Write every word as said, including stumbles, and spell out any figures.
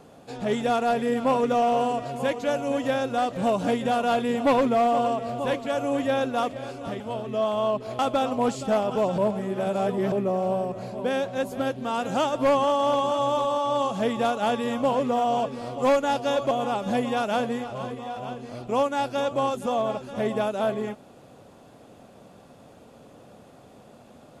حیدر علی مولا ذکر روی لب ها، حیدر علی مولا ذکر روی لب، ای مولا ابل مجتبی میلر علی مولا به اسمت مرحبا. حیدر علی مولا رونق بارم، حیدر علی رونق بازار، حیدر علی